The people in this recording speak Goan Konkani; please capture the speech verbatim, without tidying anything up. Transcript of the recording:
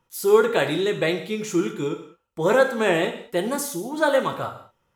चड काडिल्लें बँकिंग शुल्क परत मेळ्ळें तेन्ना सू जालें म्हाका.